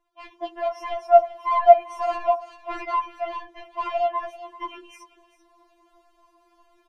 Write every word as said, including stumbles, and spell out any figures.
Este proceso visualizado una diferente forma de feliz.